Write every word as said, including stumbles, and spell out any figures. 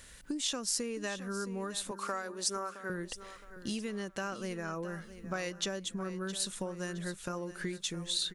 Who shall say that her remorseful cry was not heard, even at that late hour, by a judge more merciful than her fellow creatures?